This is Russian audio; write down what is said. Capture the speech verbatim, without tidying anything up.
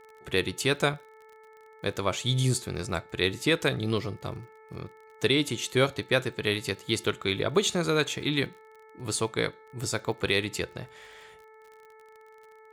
приоритета. Это ваш единственный знак приоритета. Не нужен там третий, четвертый, пятый приоритет. Есть только или обычная задача, или высокая, высокоприоритетная.